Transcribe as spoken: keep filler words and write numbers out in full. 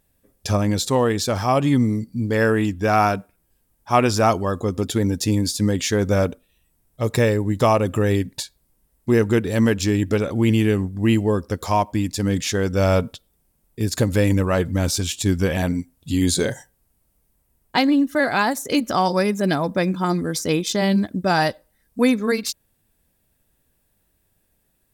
telling a story. So how do you marry that? How does that work with between the teams to make sure that, okay, we got a great, we have good imagery, but we need to rework the copy to make sure that it's conveying the right message to the end user? I mean, for us, it's always an open conversation, but we've reached